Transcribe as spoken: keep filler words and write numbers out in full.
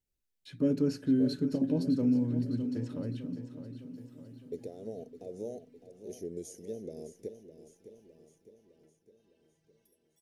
Je sais pas, toi, ce que, ce que tu en penses, notamment au niveau du télétravail, tu vois. Mais carrément, avant, je me souviens, ben,